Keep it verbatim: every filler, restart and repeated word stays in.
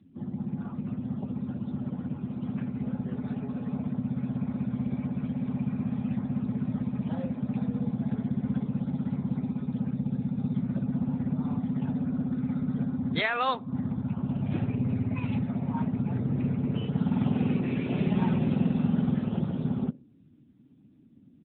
Yeah luôn.